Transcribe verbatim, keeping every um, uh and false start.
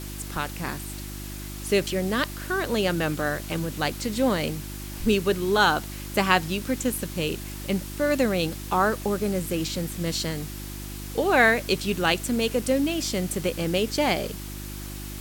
podcast. So if you're not currently a member and would like to join, we would love to have you participate in furthering our organization's mission. Or if you'd like to make a donation to the M H A,